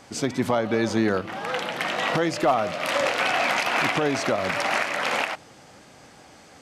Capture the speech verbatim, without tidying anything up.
sixty-five days a year. Praise God. Praise God.